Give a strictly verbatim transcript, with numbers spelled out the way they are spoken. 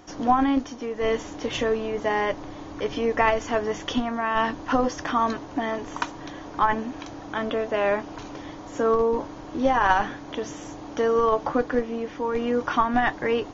wanted to do this to show you that if you guys have this camera, post comments on under there. So yeah, just did a little quick review for you. Comment, rate,